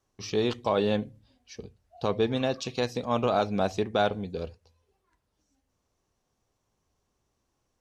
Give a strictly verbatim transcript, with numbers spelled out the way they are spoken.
گوشهای قایم شد تا ببیند چه کسی آن را از مسیر برمیدارد.